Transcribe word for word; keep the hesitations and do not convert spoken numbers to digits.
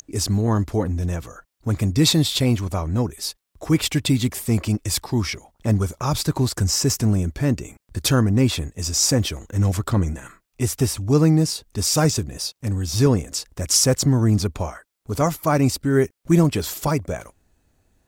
is more important than ever. When conditions change without notice, quick strategic thinking is crucial. And with obstacles consistently impending, determination is essential in overcoming them. It's this willingness, decisiveness, and resilience that sets Marines apart. With our fighting spirit, we don't just fight battles.